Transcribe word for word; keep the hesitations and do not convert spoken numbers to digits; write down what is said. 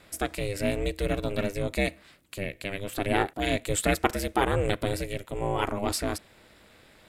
hasta que hice en mi Twitter donde les digo que, que, que me gustaría eh, que ustedes participaran. Me pueden seguir como arroba Sebas